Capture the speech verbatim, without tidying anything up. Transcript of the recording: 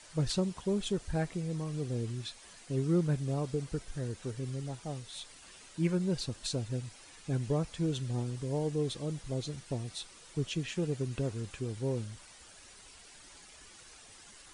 By some closer packing among the ladies, a room had now been prepared for him in the house. Even this upset him, and brought to his mind all those unpleasant thoughts which he should have endeavoured to avoid.